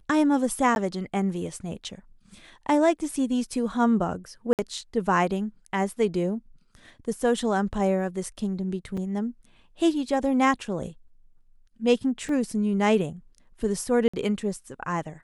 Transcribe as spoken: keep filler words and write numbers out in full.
I am of a savage and envious nature. I like to see these two humbugs, which, dividing, as they do, the social empire of this kingdom between them, hate each other naturally, making truce and uniting for the sordid interests of either.